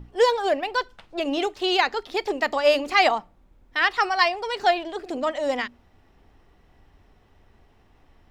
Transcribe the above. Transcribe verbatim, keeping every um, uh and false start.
เรื่องอื่นแม่งก็อย่างนี้ทุกทีอ่ะก็คิดถึงแต่ตัวเองไม่ใช่เหรอฮะทำอะไรมันก็ไม่เคยนึกถึงคนอื่นอ่ะ